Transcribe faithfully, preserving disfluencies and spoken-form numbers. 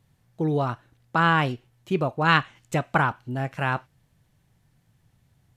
กลัวป้ายที่บอกว่าจะปรับนะครับ